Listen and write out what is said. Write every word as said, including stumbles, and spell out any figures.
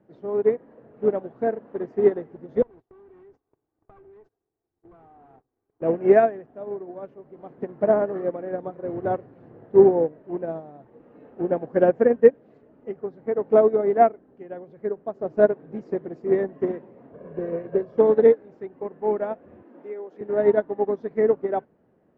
sobre que una mujer preside la institución, la unidad del Estado uruguayo que más temprano y de manera más regular tuvo una, una mujer al frente. El consejero Claudio Aguilar, que era consejero, pasa a ser vicepresidente de, del SODRE y se incorpora Diego Silveira como consejero, que era